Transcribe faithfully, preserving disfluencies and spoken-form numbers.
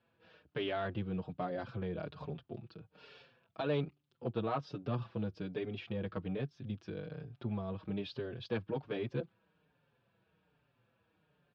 per jaar die we nog een paar jaar geleden uit de grond pompten. Alleen op de laatste dag van het uh, demissionaire kabinet liet uh, toenmalig minister Stef Blok weten